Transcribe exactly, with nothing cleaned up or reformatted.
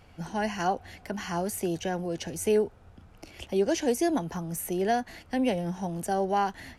開考，咁考試將會取消。如果取消文憑試啦，咁楊潤雄就話